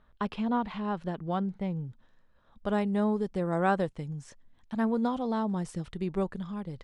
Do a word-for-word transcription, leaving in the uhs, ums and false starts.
I cannot have that one thing, but I know that there are other things, and I will not allow myself to be broken-hearted.